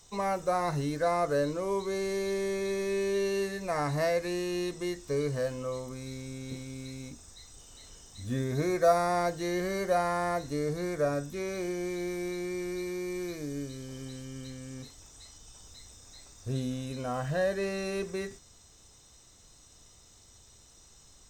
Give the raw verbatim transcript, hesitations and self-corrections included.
Mata hira renuvi naheri bitu henuvi Juhra juhra juhra juh Hi naheri bit